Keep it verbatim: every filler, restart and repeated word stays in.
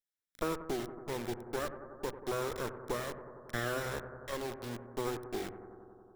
Sources can disrupt the flow of gas, power, energy sources.